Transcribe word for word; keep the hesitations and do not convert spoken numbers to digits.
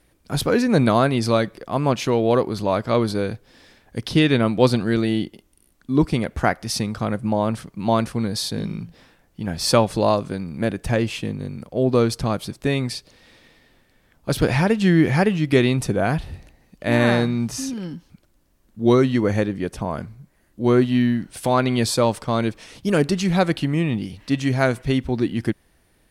I suppose in the nineties, like, I'm not sure what it was like. I was a, a kid and I wasn't really looking at practicing kind of mind, mindfulness and, you know, self-love and meditation and all those types of things. I suppose, how did you, how did you get into that? And yeah. hmm. were you ahead of your time? Were you finding yourself kind of, you know, did you have a community? Did you have people that you could